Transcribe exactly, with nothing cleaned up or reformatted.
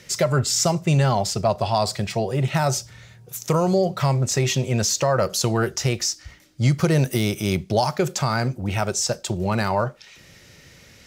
discovered something else about the Haas control. It has thermal compensation in a startup. So where it takes, you put in a, a block of time, we have it set to one hour.